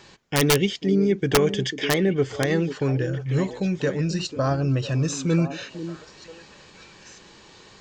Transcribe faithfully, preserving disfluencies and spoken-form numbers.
Eine Richtlinie bedeutet keine Befreiung von der Wirkung der unsichtbaren Mechanismen,